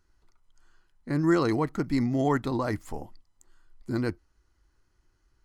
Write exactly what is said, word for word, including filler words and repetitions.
And really, what could be more delightful than a